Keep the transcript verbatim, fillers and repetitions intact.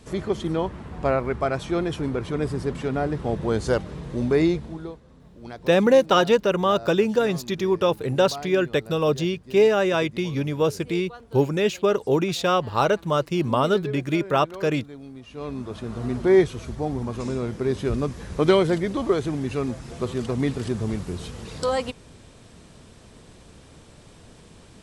Fijo, sino para reparaciones o inversiones excepcionales como puede ser un vehículo. તેમણે તાજેતરમાં Kalinga institute of industrial technology કે આઈ I T university Bhubaneswar Odisha ભારતમાંથી માનદ degree પ્રાપ્ત કરી.